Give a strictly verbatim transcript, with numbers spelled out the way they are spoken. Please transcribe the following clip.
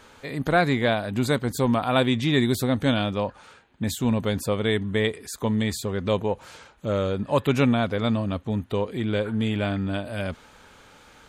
In pratica, Giuseppe, insomma, alla vigilia di questo campionato nessuno penso avrebbe scommesso che dopo eh, otto giornate, la nonna appunto, il Milan eh,